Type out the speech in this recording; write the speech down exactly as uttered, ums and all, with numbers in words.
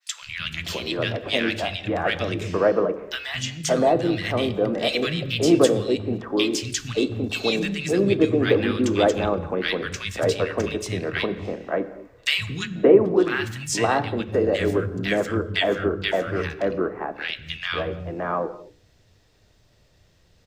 twenty, you're like, I can't, like, yeah, I can't eat a yeah, but, like, right, but like, imagine telling imagine them, telling them and anybody in eighteen twenty, eighteen twenty, any of the things that we do right now in twenty twenty, right, or twenty fifteen or twenty ten, right? They would, they would laugh and say laugh that, it, would say that never, it would never, ever, ever, ever, ever happen, right? And now, right? And now